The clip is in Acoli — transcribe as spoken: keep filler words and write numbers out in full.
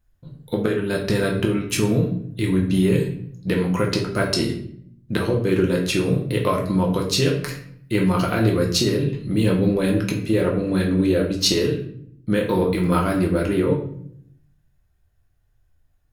Obedo latin adul cung i wi pye Democratic party dok obedo lacung i ot moko cik i mwaka alip acel mia abongwen ki pyera abongwen wiye abicel me o i mwaka alip aryo